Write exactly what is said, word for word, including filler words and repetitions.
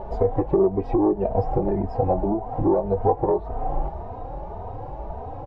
Я хотел бы сегодня остановиться на двух главных вопросах.